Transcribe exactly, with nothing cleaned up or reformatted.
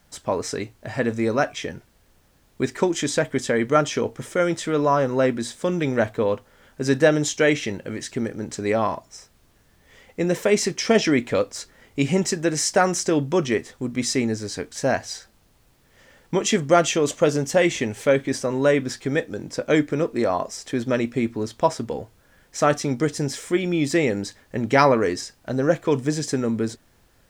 policy ahead of the election, with Culture Secretary Bradshaw preferring to rely on Labour's funding record as a demonstration of its commitment to the arts. In the face of Treasury cuts, he hinted that a standstill budget would be seen as a success. Much of Bradshaw's presentation focused on Labour's commitment to open up the arts to as many people as possible, citing Britain's free museums and galleries and the record visitor numbers